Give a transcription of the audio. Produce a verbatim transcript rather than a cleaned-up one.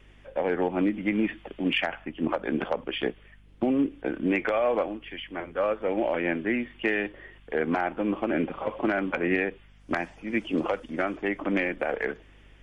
آقای روحانی دیگه نیست اون شخصی که میخواد انتخاب بشه. اون نگاه و اون چشمانداز و اون آینده است که مردم میخوان انتخاب کنن برای مسیری که میخواد ایران طی کنه در